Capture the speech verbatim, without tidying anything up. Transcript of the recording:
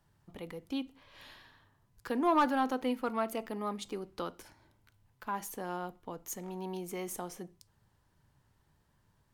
pregătit, că nu am adunat toată informația, că nu am știut tot, ca să pot să minimizez sau să